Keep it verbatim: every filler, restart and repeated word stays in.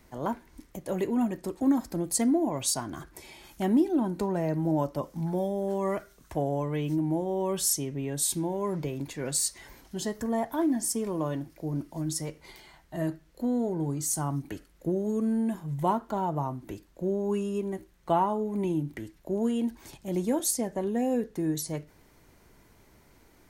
että oli unohdettu, unohtunut se more-sana. Ja milloin tulee muoto more boring, more serious, more dangerous? No se tulee aina silloin, kun on se ö, kuuluisampi kun, vakavampi kuin, kauniimpi kuin. Eli jos sieltä löytyy se